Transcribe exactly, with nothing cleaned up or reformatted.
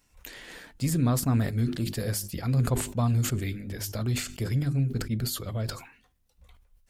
Diese Maßnahme ermöglichte es, die anderen Kopfbahnhöfe wegen des dadurch geringeren Betriebes zu erweitern.